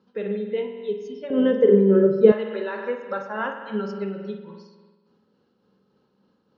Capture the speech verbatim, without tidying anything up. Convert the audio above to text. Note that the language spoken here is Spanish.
permiten y exigen una terminología de pelajes basadas en los genotipos.